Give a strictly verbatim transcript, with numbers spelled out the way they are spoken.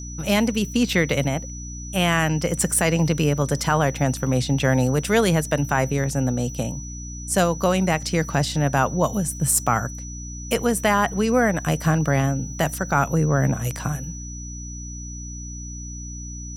and to be featured in it. And it's exciting to be able to tell our transformation journey, which really has been five years in the making. So going back to your question about what was the spark, it was that we were an icon brand that forgot we were an icon.